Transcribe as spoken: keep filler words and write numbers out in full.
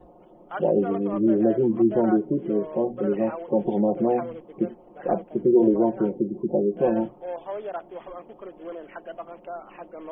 J'imagine dix ans d'écoute, je pense que les gens qui sont pour maintenant, c'est toujours les gens qui ont fait du foot avec toi, hein.